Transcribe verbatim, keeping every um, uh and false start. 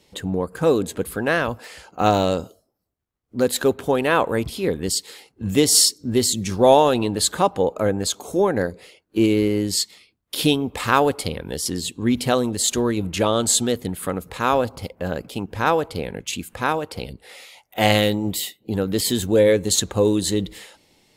to more codes. But for now, uh, let's go point out right here, this, this, this drawing in this couple, or in this corner, is King Powhatan. This is retelling the story of John Smith in front of Powhatan, uh, King Powhatan, or Chief Powhatan. And, you know, this is where the supposed